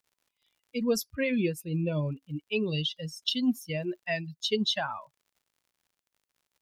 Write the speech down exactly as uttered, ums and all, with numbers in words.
It was previously known in English as Qinxian and Qinchao.